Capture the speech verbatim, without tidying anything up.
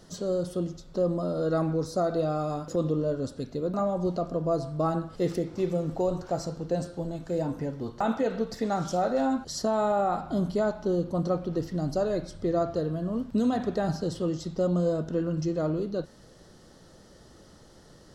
să solicităm rambursarea fondurilor respective. N-am avut aprobați bani efectiv în cont ca să putem spune că i-am pierdut. Am pierdut finanțarea, s-a încheiat contractul de finanțare, a expirat termenul, nu mai puteam să solicităm prelungirea lui, dar